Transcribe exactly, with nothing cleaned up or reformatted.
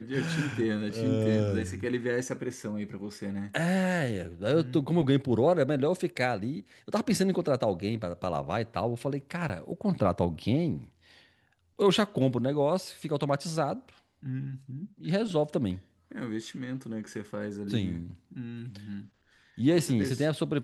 Eu te entendo, eu te entendo. Daí você quer aliviar essa pressão aí pra você, né? É, daí eu tô, Hum. como eu ganho por hora, é melhor eu ficar ali. Eu tava pensando em contratar alguém pra, pra lavar e tal. Eu falei, cara, eu contrato alguém, eu já compro o negócio, fica automatizado Uhum. e resolve também. É um investimento, né, que você faz ali, né? Sim. Uhum. E Nossa, assim, você tem a desse. sua, pre-